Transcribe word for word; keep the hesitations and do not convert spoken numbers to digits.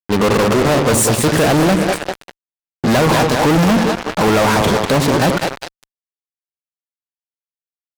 يجربوها، بس الفكرة قال لك لو هتاكلها او لو هتحطها في الاكل